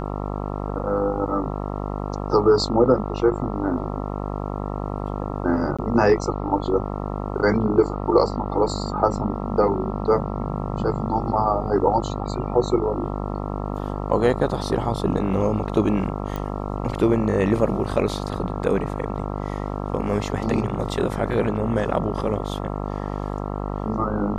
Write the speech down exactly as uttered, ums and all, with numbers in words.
آه، طب اسمه ايه ده، انت شايف ان آه، مين هيكسب في الماتش ده؟ بما ان ليفربول اصلا خلاص حسم الدوري وبتاع، شايف ان هم هيبقى ماتش تحصيل حاصل ولا؟ هو جاي كده تحصيل حاصل، لان هو مكتوب ان مكتوب ان ليفربول خلاص هتاخد الدوري، فاهمني؟ فهم مش محتاجين الماتش ده في حاجه غير ان هم يلعبوه خلاص، فاهم؟ ما-